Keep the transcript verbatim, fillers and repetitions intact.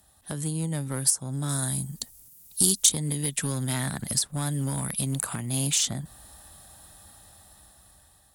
of the universal mind. Each individual man is one more incarnation.